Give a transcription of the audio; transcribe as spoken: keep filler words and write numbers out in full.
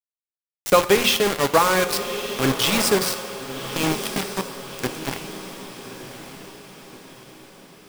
Salvation arrives when Jesus came to